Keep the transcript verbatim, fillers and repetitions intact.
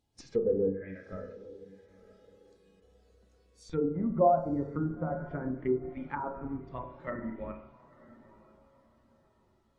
Just a regular trainer card. So you got in your first pack of shiny case the absolute top card you wanted.